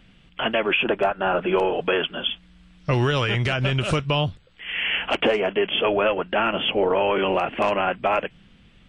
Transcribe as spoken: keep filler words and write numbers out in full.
I never should have gotten out of the oil business. Oh, really? And gotten into football? I tell you, I did so well with dinosaur oil, I thought I'd buy the